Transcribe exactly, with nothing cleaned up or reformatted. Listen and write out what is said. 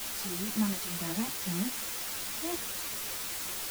to Managing Director. Yes.